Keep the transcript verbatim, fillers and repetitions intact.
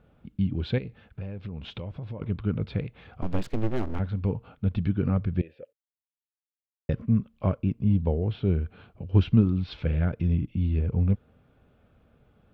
i U S A. Hvad er det for nogle stoffer, folk er begyndt at tage? Og hvad skal vi være opmærksom på, når de begynder at bevæge sig og ind i vores øh, rusmiddelsfære i, i uh, ungdom?